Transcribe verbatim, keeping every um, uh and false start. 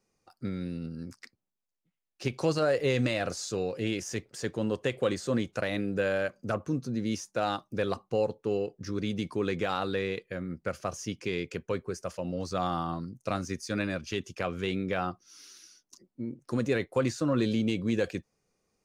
mh, che cosa è emerso e se, secondo te quali sono i trend dal punto di vista dell'apporto giuridico-legale ehm, per far sì che, che poi questa famosa transizione energetica avvenga? Come dire, quali sono le linee guida che